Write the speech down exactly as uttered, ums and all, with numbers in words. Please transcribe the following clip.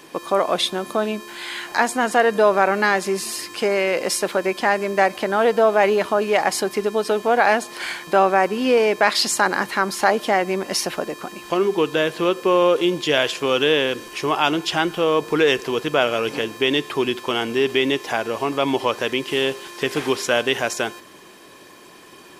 با کار آشنا کنیم. از نظر داوران عزیز که استفاده کردیم، در کنار داوری های اساتید بزرگوار از داوری بخش صنعت هم سعی کردیم استفاده کنیم. خانم گل، در ارتباط با این جشنواره شما الان چند تا پل ارتباطی برقرار کردید بین تولید کننده، بین طراحان و مخاطبین که طیف گسترده هستن؟